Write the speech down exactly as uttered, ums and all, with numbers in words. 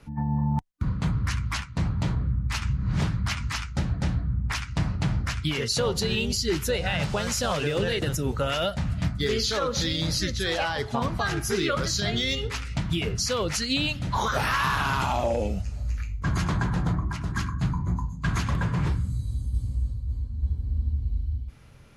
野兽之音是最爱欢笑流泪的组合，野兽之音是最爱狂放自由的声音，野兽之音，哇哦！